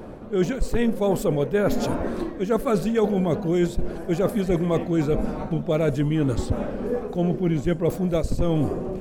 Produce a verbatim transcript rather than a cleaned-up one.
Eu já, sem falsa modéstia, eu já fazia alguma coisa, eu já fiz alguma coisa para o Pará de Minas, como, por exemplo, a fundação